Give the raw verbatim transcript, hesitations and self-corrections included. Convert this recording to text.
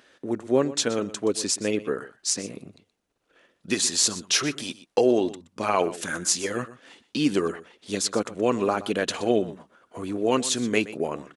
would one turn towards his neighbor, saying, "This is some tricky old bow fancier. Either he has got one like it at home, or he wants to make one.